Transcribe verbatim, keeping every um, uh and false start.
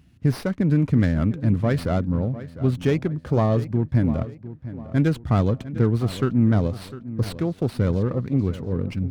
His second-in-command and vice-admiral was Jacob Claes Boerpenda, and as pilot there was a certain Melis, a skillful sailor of English origin.